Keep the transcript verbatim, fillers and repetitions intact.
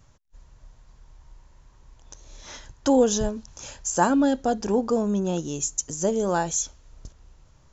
тоже самая подруга у меня есть завелась